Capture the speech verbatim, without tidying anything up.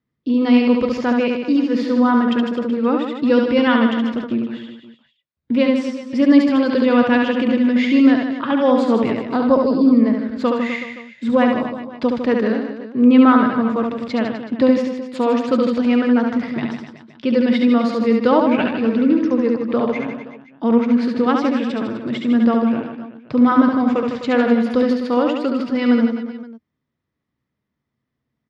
I na jego podstawie i wysyłamy częstotliwość, i odbieramy częstotliwość. Więc z jednej strony to działa tak, że kiedy myślimy albo o sobie, albo o innych coś złego, to wtedy nie mamy komfortu w ciele. I to jest coś, co dostajemy natychmiast. Kiedy myślimy o sobie dobrze i o drugim człowieku dobrze, o różnych sytuacjach życiowych myślimy dobrze, to mamy komfort w ciele, więc to jest coś, co dostajemy